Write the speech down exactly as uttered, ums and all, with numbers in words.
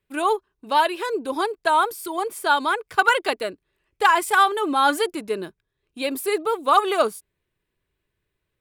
روو واریاہن دۄہن تام سون سامان خبر کتین تہٕ اسہ آو نہٕ معاوضہٕ تہ دنہٕ ییٚمہ سۭتۍ بہٕ وولیوس۔